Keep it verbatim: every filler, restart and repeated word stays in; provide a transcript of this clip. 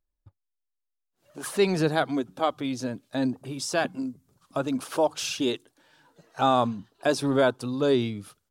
the things that happen with puppies, and, and he sat and, I think, fox shit um, as we were about to leave.